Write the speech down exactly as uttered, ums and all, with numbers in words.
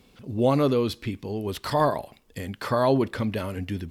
One of those people was Carl, and Carl would come down and do the